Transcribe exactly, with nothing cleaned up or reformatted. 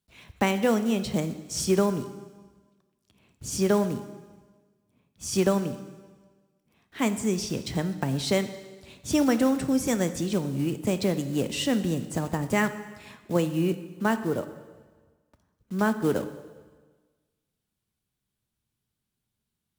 白肉念成西罗米，西罗米，西罗米，汉字写成白身。新闻中出现了几种鱼，在这里也顺便教大家。尾鱼 maguro maguro